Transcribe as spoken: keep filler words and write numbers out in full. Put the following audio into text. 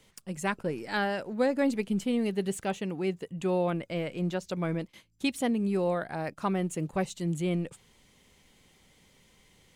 Exactly. Uh, we're going to be continuing the discussion with Dawn uh, in just a moment. Keep sending your uh, comments and questions in.